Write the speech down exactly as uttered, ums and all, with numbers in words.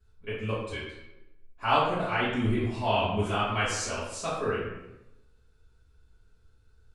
It looked it. How can I do him harm without myself suffering?